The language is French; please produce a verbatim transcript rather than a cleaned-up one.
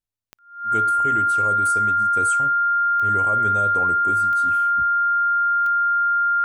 Godfrey le tira de sa méditation et le ramena dans le positif.